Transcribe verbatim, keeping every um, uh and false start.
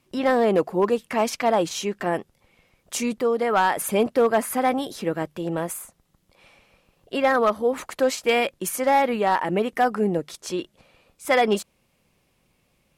イランへの攻撃開始からいっしゅうかん、中東では戦闘がさらに広がっています。イランは報復としてイスラエルやアメリカ軍の基地、さらに